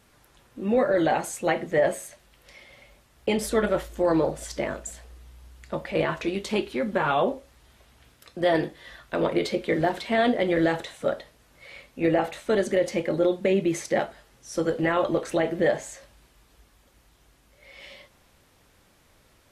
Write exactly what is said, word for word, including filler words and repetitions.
more or less like this, in sort of a formal stance. Okay, after you take your bow, then I want you to take your left hand and your left foot. Your left foot is going to take a little baby step so that now it looks like this.